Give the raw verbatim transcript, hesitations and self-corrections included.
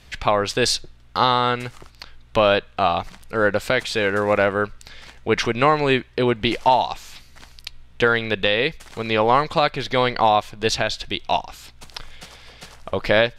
which powers this on, but uh, or it affects it or whatever, which would normally it would be off during the day. When the alarm clock is going off, this has to be off. Okay,